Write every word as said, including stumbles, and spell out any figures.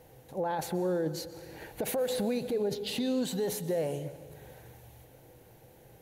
Last words. The first week it was choose this day.